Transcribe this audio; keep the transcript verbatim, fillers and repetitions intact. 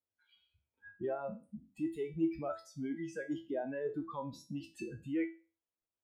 Ja, die Technik macht es möglich, sage ich gerne. Du kommst nicht direkt